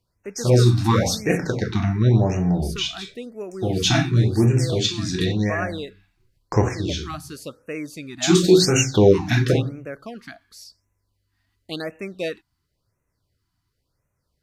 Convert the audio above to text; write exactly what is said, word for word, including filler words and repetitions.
Сразу два аспекта, которые мы можем улучшить. Улучшать мы их будем с точки зрения cohesion. Чувствуется, что это